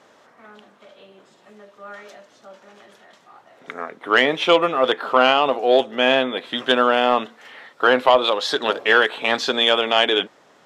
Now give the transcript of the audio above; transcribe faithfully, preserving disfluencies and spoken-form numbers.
crown of the aged, and the glory of children is their father. All right, grandchildren are the crown of old men. Like you've been around grandfathers. I was sitting with Eric Hansen the other night at a